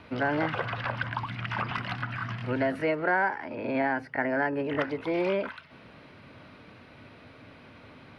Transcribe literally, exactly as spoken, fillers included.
Misalnya kuda zebra, ya sekali lagi kita cuci.